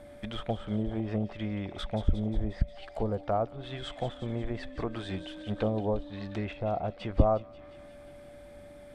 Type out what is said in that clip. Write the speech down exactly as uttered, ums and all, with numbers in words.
dos consumíveis entre os consumíveis coletados e os consumíveis produzidos. Então eu gosto de deixar ativado